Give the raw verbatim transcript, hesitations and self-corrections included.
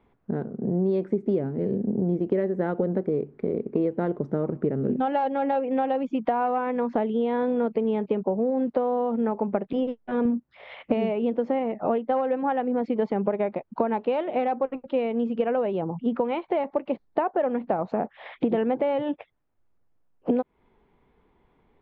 Uh, ni existía, él ni siquiera se daba cuenta que, que, que ella estaba al costado respirándole. No la, no, la, no la visitaban, no salían, no tenían tiempo juntos, no compartían. Eh, y entonces ahorita volvemos a la misma situación, porque con aquel era porque ni siquiera lo veíamos. Y con este es porque está, pero no está. O sea, literalmente él no